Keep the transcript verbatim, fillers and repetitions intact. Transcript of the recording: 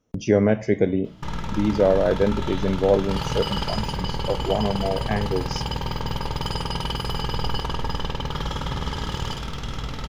Geometrically, these are identities involving certain functions of one or more angles.